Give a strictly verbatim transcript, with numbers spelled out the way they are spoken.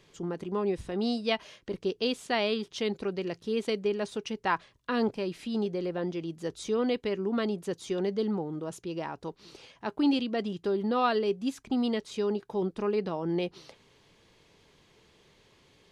su matrimonio e famiglia, perché essa è il centro della Chiesa e della società, anche ai fini dell'evangelizzazione per l'umanizzazione del mondo, ha spiegato. Ha quindi ribadito il no alle discriminazioni contro le donne.